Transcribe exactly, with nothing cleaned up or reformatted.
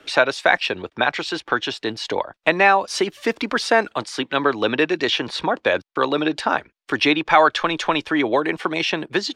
satisfaction with mattresses purchased in-store. And now, save fifty percent on Sleep Number limited edition smart beds for a limited time. For J D Power twenty twenty-three award information, visit